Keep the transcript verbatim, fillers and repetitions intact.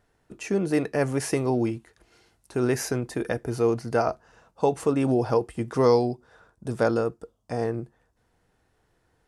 tunes in every single week to listen to episodes that hopefully will help you grow, develop, and